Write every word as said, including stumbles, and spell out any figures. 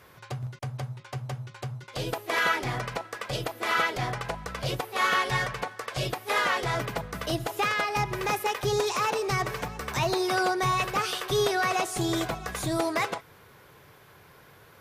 الثعلب الثعلب الثعلب الثعلب الثعلب مسك الأرنب وقال له ما تحكي ولا شي، شو ما